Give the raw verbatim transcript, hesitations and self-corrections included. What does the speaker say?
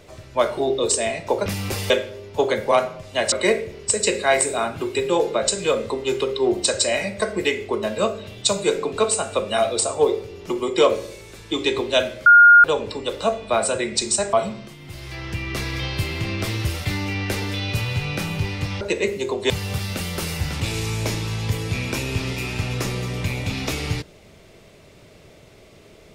Ngoài khu ở Xé có các huyện, khu cảnh quan, nhà cam kết sẽ triển khai dự án đúng tiến độ và chất lượng cũng như tuân thủ chặt chẽ các quy định của nhà nước trong việc cung cấp sản phẩm nhà ở xã hội đúng đối tượng, ưu tiên công nhân, lao động thu nhập thấp và gia đình chính sách nói. Các tiện ích như công viên.